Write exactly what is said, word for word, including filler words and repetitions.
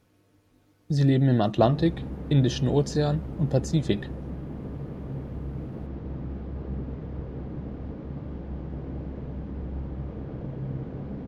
Sie leben im Atlantik, Indischen Ozean und Pazifik.